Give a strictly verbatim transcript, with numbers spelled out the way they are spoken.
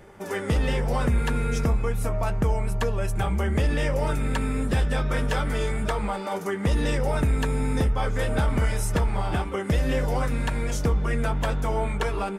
Миллион, чтобы все потом сбылось, нам бы миллион. Дядя Бенджамин дома, новый миллион. И поверь нам, мы с дома. Нам бы миллион, чтобы на потом было.